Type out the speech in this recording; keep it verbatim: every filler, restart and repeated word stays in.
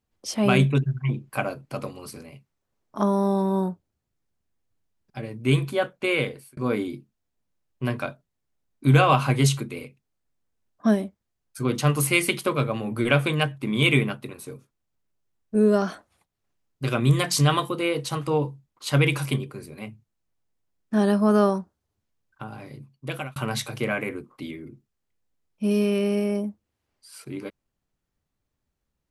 社員。バイトじゃないからだと思うんですよね。ああ、あれ、電気屋ってすごい、なんか、裏は激しくて、はい。すごいちゃんと成績とかがもうグラフになって見えるようになってるんですよ。うわ、だからみんな血まこでちゃんと喋りかけに行くんですよね。なるほど。はい。だから話しかけられるっていう、へえ。それが